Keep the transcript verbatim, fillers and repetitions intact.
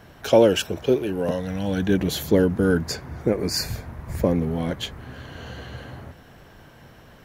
color is completely wrong, and all I did was flare birds. That was fun to watch.